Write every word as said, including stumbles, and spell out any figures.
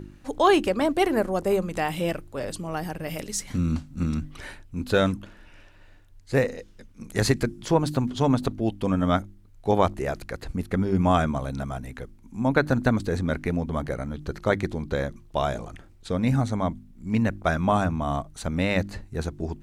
Oikein, meidän perinneruoat ei ole mitään herkkuja, jos me ollaan ihan rehellisiä. Mm, mm. Se on, se, ja sitten Suomesta, Suomesta puuttunut nämä kovat jätkät, mitkä myy maailmalle nämä. Niin kuin, mä oon käyttänyt tämmöistä esimerkkiä muutaman kerran nyt, että kaikki tuntee Paelan. Se on ihan sama, minne päin maailmaa sä meet ja sä puhut